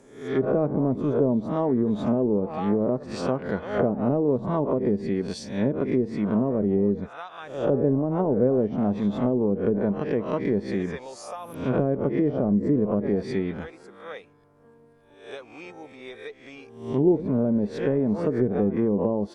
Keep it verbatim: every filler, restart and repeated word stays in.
Ir tā, ka mans uzdevums nav jums melot, jo raksti saka, ka melots nav patiesības, nepatiesība nav ar Jēzu. Tādēļ man nav vēlēšanās jums melot, bet gan pateikt patiesību. Un tā ir patiešām dziļa patiesība. Lūksim, lai mēs spējam sadzirdēt Dieva balsi.